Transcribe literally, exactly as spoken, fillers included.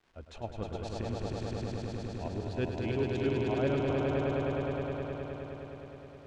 Atop of the city, was the deal to higher.